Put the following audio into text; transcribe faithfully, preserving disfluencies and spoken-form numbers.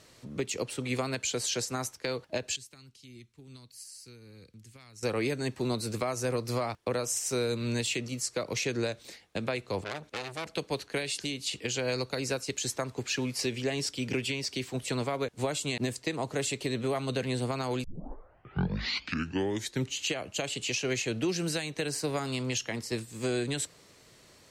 być obsługiwane przez szesnastkę przystanki Północ dwa zero jeden i Północ dwa zero dwa oraz Siedlicka osiedle bajkowe. Warto podkreślić, że lokalizacje przystanków przy ulicy Wileńskiej i Grodzieńskiej funkcjonowały właśnie w tym okresie, kiedy była modernizowana ulica Ruskiego. W tym czasie cieszyły się dużym zainteresowaniem mieszkańcy. Wnioskują